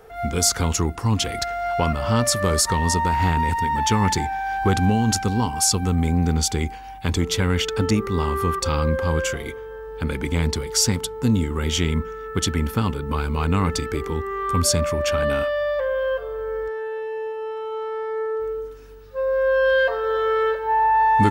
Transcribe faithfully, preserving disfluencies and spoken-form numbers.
This cultural project won the hearts of those scholars of the Han ethnic majority who had mourned the loss of the Ming dynasty and who cherished a deep love of Tang poetry, and they began to accept the new regime, which had been founded by a minority people from central China. The